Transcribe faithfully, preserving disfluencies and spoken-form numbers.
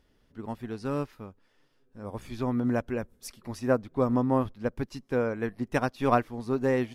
Le plus grand philosophe, euh, refusant même la, la, ce qu'il considère du coup à un moment de la petite euh, la littérature Alphonse Daudet,